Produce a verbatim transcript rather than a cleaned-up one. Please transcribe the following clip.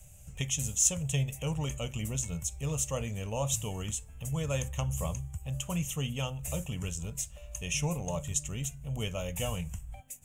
pictures of seventeen elderly Oakleigh residents illustrating their life stories and where they have come from, and twenty-three young Oakleigh residents, their shorter life histories and where they are going.